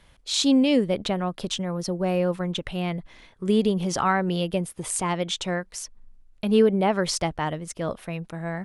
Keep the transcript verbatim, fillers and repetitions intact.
She knew that General Kitchener was away over in Japan, leading his army against the savage Turks, and he would never step out of his gilt frame for her.